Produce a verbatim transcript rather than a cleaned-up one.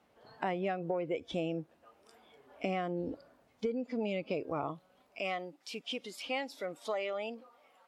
a young boy that came and didn't communicate well. And to keep his hands from flailing,